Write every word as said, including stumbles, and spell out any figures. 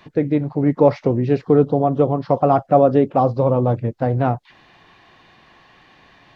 প্রত্যেকদিন খুবই কষ্ট, বিশেষ করে তোমার যখন সকাল আটটা বাজে ক্লাস ধরা লাগে, তাই না?